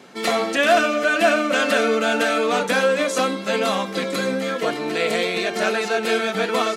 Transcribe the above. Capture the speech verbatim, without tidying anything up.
I'll tell you something awfully true. Wouldn't they hey, I tell you the new if it was